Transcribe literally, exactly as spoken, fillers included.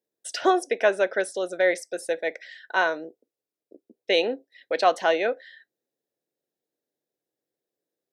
crystals because a crystal is a very specific um, thing, which I'll tell you.